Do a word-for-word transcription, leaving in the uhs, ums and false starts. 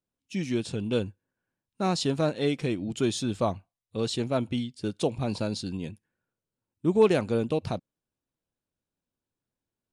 拒绝承认，那嫌犯 A 可以无罪释放，而嫌犯 B 则重判三十年。如果两个人都坦